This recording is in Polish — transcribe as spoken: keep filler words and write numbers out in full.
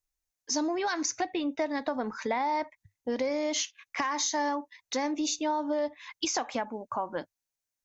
Zamówiłam w sklepie internetowym chleb, ryż, kaszę, dżem wiśniowy i sok jabłkowy.